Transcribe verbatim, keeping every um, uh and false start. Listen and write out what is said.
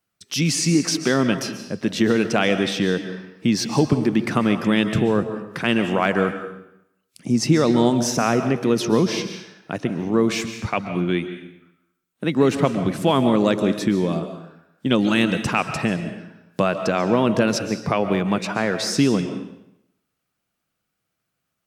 G C experiment at the Giro d'Italia this year. He's hoping to become a Grand Tour kind of rider. He's here alongside Nicolas Roche. I think Roche probably, I think Roche probably far more likely to, uh, you know, land a top ten. But uh, Rowan Dennis, I think, probably a much higher ceiling.